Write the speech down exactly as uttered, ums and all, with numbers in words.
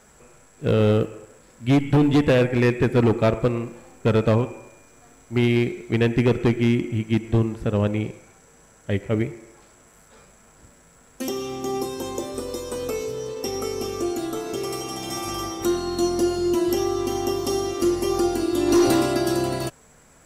गीत धून जी तयार केली आहे त्याचं लोकार्पण करत आहोत. मी विनंती करतोय की ही गीत धून सर्वांनी ऐकावी.